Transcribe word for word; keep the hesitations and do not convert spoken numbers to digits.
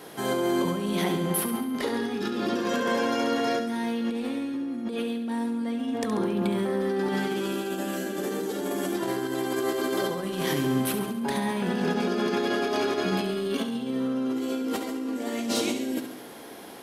Ôi hạnh phúc thay Ngài đến để mang lấy tội đời. Ôi hạnh phúc thay vì yêu